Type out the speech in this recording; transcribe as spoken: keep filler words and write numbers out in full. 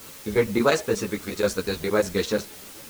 You get device specific features such as device gestures,